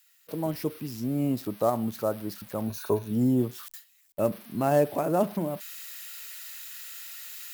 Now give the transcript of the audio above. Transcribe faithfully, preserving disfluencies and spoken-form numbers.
tomar um choppzinho, escutar uma música lá de vez, escutar uma música ao vivo. Mas é quase uma